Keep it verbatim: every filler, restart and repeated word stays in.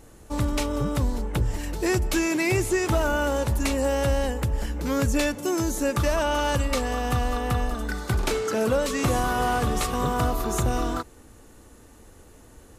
इतनी सी बात है, मुझे तुमसे प्यार है, चलो जी यार साफ साफ।